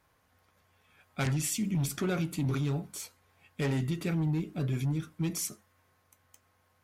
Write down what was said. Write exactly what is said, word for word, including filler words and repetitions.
À l'issue d'une scolarité brillante, elle est déterminée à devenir médecin.